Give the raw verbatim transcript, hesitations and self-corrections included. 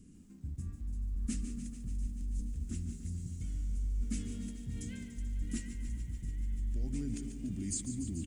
Pogled v blízku budúcnosti.